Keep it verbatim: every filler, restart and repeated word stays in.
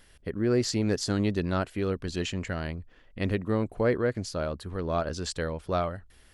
It really seemed that Sonia did not feel her position trying, and had grown quite reconciled to her lot as a sterile flower.